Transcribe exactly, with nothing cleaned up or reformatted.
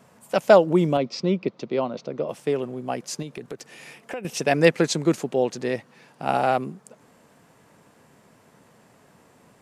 I felt we might sneak it, to be honest. I got a feeling we might sneak it. But credit to them, they played some good football today. Um,